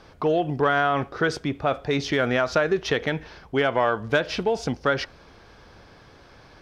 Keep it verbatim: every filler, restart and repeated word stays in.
golden brown, crispy puff pastry on the outside of the chicken. We have our vegetables, some fresh